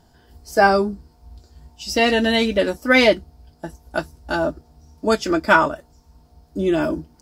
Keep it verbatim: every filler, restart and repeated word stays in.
So she said it needed a thread, a, a, a whatchamacallit, you know,